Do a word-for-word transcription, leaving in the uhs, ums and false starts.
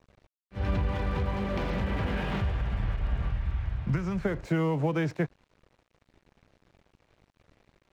Дезінфекцію водойських